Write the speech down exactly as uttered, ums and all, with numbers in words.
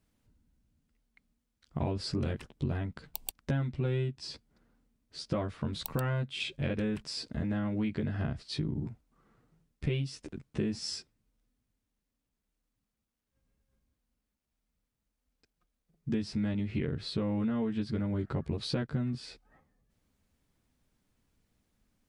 I'll select blank template, start from scratch, edit, and now we're gonna have to paste this this menu here. So now we're just gonna wait a couple of seconds.